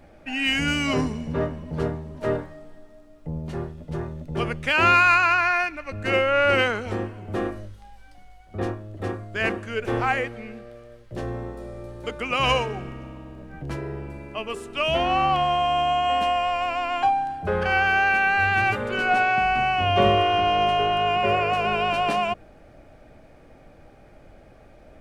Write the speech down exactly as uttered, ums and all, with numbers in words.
You were the kind of a girl that could heighten the glow of a star.